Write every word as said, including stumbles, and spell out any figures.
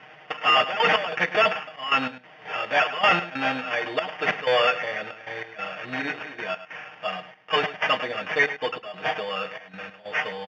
Uh, that was all I picked up on uh, that run, and then I left Bastilla and I uh, immediately uh, uh, posted something on Facebook about Bastilla, and then also